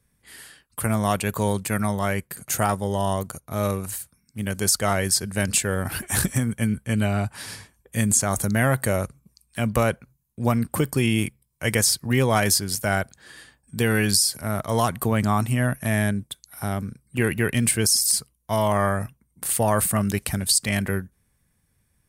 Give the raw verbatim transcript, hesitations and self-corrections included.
chronological journal-like travelogue of, you know, this guy's adventure in in in, uh, in South America. But one quickly, I guess, realizes that there is uh, a lot going on here, and um, your your interests are far from the kind of standard